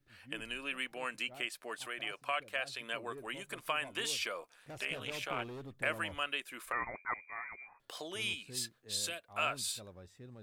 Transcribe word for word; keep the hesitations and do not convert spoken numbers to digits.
and the newly reborn D K Sports Radio podcasting network, where you can find this show, Daily Shot, every Monday through Friday. Please set us